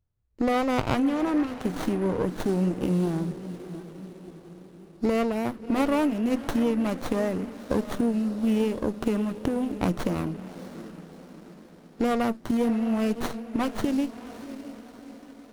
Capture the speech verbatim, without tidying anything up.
Lela anyuka ma kicibo ocung i ngom. Lela ma rangine tye macol ocung wiye okemo tung acam. Lela pyem ngwec ma cilic